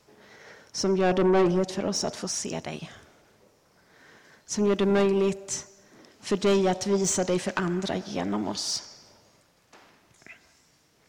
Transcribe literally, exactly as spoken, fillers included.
Som gör det möjligt för oss att få se dig. Som gör det möjligt för dig att visa dig för andra genom oss.